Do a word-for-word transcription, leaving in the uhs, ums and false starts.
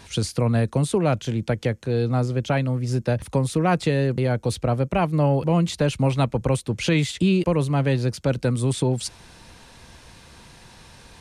przez stronę konsula, czyli tak jak na zwyczajną wizytę w konsulacie jako sprawę prawną, bądź też można po prostu przyjść i porozmawiać z ekspertem Z U S ów.